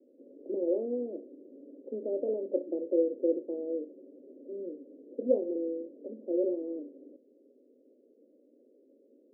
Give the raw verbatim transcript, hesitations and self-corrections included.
หมายว่าคุณจอยกำลังกดดันตัวเองเกินไปอืมทุกอย่างมันต้องใช้เวลา